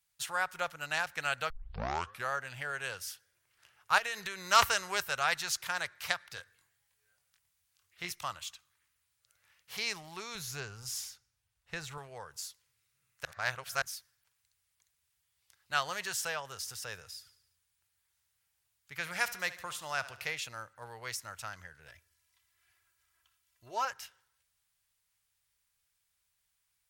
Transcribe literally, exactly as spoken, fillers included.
just wrapped it up in a napkin. I dug in the backyard, and here it is. I didn't do nothing with it. I just kind of kept it. He's punished. He loses his rewards. I hope that's. Now, let me just say all this to say this. Because we have to make personal application or, or we're wasting our time here today. What